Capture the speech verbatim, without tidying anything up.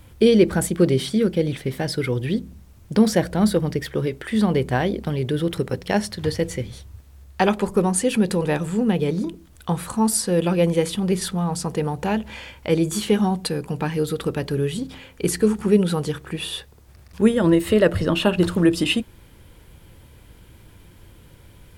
et les principaux défis auxquels il fait face aujourd'hui, dont certains seront explorés plus en détail dans les deux autres podcasts de cette série. Alors pour commencer, je me tourne vers vous, Magali. En France, l'organisation des soins en santé mentale, elle est différente comparée aux autres pathologies. Est-ce que vous pouvez nous en dire plus ? Oui, en effet, la prise en charge des troubles psychiques